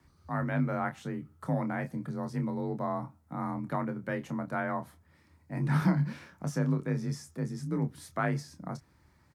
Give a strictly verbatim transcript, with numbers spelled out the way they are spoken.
I remember actually calling Nathan because I was in Mooloolaba, um, going to the beach on my day off, and I said, look, there's this there's this little space. I